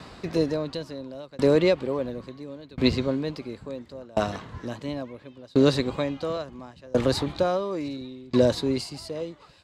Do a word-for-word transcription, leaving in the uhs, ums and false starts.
Tenemos chance en las dos categorías, pero bueno, el objetivo nuestro principalmente que jueguen todas la, las nenas, por ejemplo, las sub doce que jueguen todas, más allá del resultado, y la sub dieciséis